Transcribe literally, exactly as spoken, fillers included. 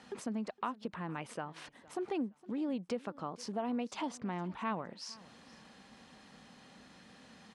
something to occupy myself, something really difficult so that I may test my own powers.